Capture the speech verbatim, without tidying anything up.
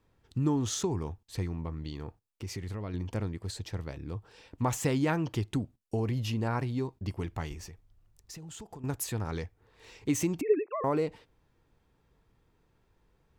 non solo sei un bambino che si ritrova all'interno di questo cervello, ma sei anche tu originario di quel paese. Sei un suo connazionale. E sentire le parole